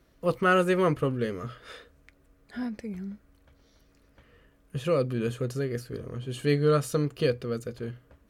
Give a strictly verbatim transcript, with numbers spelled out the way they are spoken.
ott már azért van probléma. Hát igen. És rohadt büdös volt az egész villamos, és végül azt hiszem kijött a vezető.